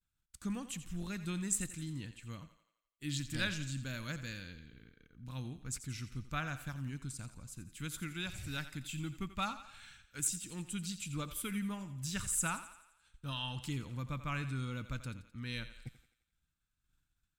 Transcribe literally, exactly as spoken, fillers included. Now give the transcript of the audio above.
comment tu pourrais donner cette ligne, tu vois ? Et j'étais là, je dis bah ouais, bah bravo, parce que je peux pas la faire mieux que ça, quoi. C'est, tu vois ce que je veux dire ? C'est-à-dire que tu ne peux pas, euh, si tu, on te dit tu dois absolument dire ça, non, ok, on va pas parler de la patone, mais